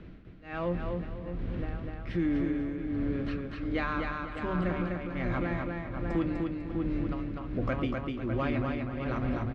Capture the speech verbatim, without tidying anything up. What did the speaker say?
แล้วคือทายาช่วงแรกเนี่ยครับคุณคุณคุณปกติหรือว่ายังไม่รับ